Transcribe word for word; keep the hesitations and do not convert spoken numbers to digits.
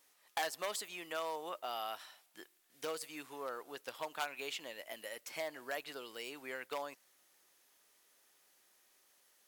As most of you know, uh, th those of you who are with the home congregation and, and attend regularly, we are going